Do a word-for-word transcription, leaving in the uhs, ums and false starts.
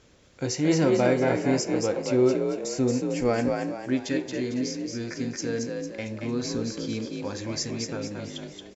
A series of biographies about Teo Soon Chuan, Richard James Wilkinson and Goh Soo Khim was recently published.